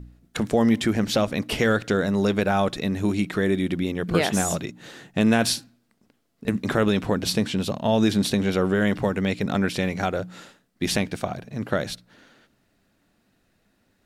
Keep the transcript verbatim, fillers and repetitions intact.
conform you to himself in character and live it out in who he created you to be in your personality. Yes. And that's an incredibly important distinctions. All these distinctions are very important to make in understanding how to be sanctified in Christ.